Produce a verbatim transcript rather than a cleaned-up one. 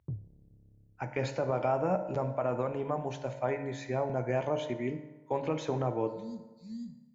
Aquesta vegada, l'emperador anima Mustafà a iniciar una guerra civil contra el seu nebot.